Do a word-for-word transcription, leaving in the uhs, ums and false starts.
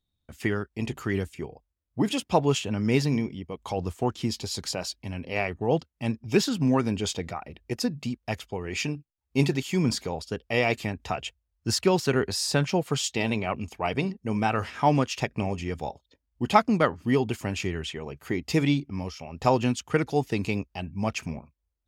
into creative fuel. We've just published an amazing new ebook called The Four Keys to Success in an A I World, and this is more than just a guide. It's a deep exploration into the human skills that A I can't touch, the skills that are essential for standing out and thriving, no matter how much technology evolves. We're talking about real differentiators here, like creativity, emotional intelligence, critical thinking, and much more.